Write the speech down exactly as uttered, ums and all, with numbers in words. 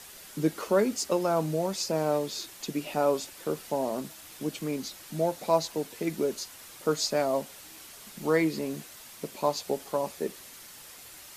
The crates allow more sows to be housed per farm, which means more possible piglets per sow, raising the possible profit.